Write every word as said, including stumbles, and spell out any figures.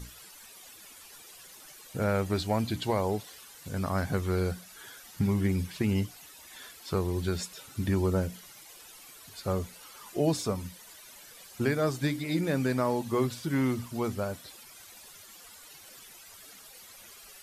uh, verse one to twelve, and I have a moving thingy, so we'll just deal with that. So, awesome. Let us dig in, and then I'll go through with that.